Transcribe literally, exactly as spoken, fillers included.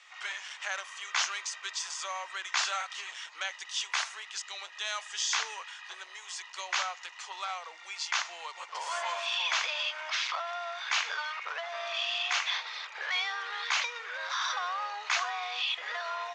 Had a few drinks, bitches already jocking. Mac the cute freak is going down for sure. Then the music go out, they pull out a Ouija board. What the fuck? Waiting for the rain, mirror in the hallway. No.